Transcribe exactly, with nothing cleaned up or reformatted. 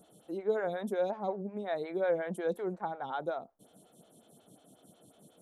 一个人觉得他污蔑，一个人觉得就是他拿的。